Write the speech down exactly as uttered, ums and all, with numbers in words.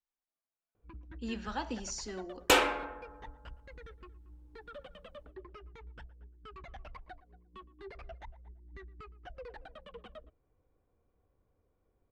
Yebɣa ad yesseww.